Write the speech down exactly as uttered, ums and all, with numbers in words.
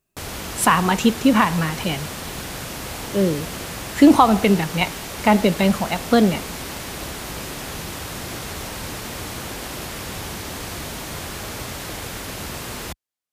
สามอาทิตย์ที่ผ่านมาแทนเออซึ่งพอมันเป็นแบบเนี้ยการเปลี่ยนแปลงของ Apple เนี่ย